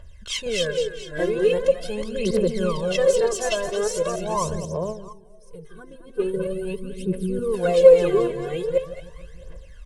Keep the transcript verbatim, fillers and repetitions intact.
Cheers, a reed came to the hill just outside the city wall, and humming gaily she flew away.